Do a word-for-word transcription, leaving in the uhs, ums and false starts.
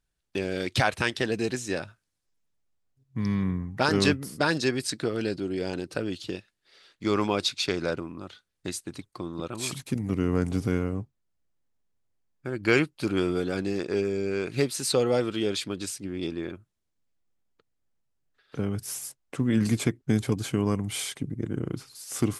Ee, kertenkele deriz ya. Hmm, Bence evet. bence bir tık öyle duruyor yani, tabii ki. Yoruma açık şeyler bunlar. Estetik konular ama. Çirkin duruyor bence de ya. Evet, garip duruyor böyle hani, e, hepsi Survivor yarışmacısı gibi geliyor. Evet. Çok ilgi çekmeye çalışıyorlarmış gibi geliyor. Sırf